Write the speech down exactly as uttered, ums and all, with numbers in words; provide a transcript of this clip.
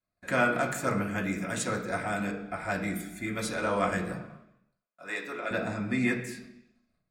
كان أكثر من حديث، عشرة أحاديث في مسألة واحدة، هذا يدل على أهمية